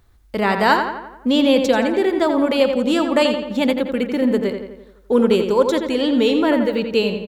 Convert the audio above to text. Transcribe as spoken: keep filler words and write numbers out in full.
ராதா, நீ நேற்று அணிந்திருந்த உன்னுடைய புதிய உடை எனக்கு பிடித்திருந்தது. உன்னுடைய தோற்றத்தில் மெய்மறந்து விட்டேன்.